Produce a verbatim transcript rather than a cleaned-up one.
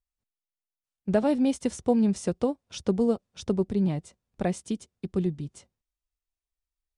Давай вместе вспомним все то, что было, чтобы принять, простить и полюбить.